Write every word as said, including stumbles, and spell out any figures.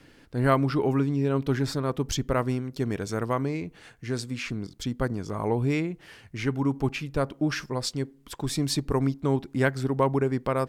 Takže já můžu ovlivnit jenom to, že se na to připravím těmi rezervami, že zvýším případně zálohy, že budu počítat už vlastně, zkusím si promítnout, jak zhruba bude vypadat